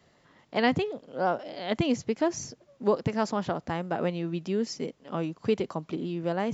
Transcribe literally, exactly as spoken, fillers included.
And I think uh, I think it's because work take up so much of our time but when you reduce it or you quit it completely you realise